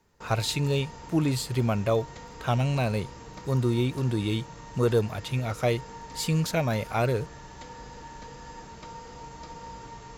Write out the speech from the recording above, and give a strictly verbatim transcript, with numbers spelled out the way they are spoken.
हारसिङै पुलिस रिमान्दआव थानांनानै उन्दुयै उन्दुयै मोदोम आथिं आखाय सिं सानाय आरो